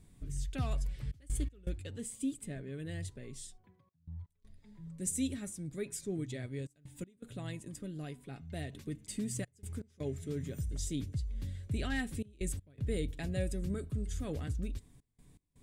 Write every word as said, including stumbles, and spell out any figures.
To start, let's take a look at the seat area in Airspace. The seat has some great storage areas and fully reclines into a lie flat bed with two sets of controls to adjust the seat. The I F E is quite big and there is a remote control as we